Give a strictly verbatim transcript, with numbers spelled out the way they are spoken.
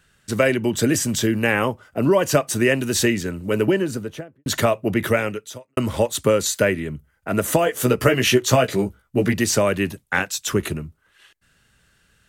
It's available to listen to now and right up to the end of the season, when the winners of the Champions Cup will be crowned at Tottenham Hotspur Stadium, and the fight for the Premiership title will be decided at Twickenham.